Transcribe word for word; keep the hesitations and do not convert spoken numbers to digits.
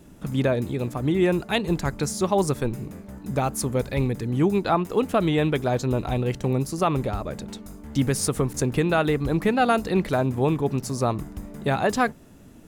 wieder in ihren Familien ein intaktes Zuhause finden. Dazu wird eng mit dem Jugendamt und familienbegleitenden Einrichtungen zusammengearbeitet. Die bis zu fünfzehn Kinder leben im Kinderland in kleinen Wohngruppen zusammen. Ihr Alltag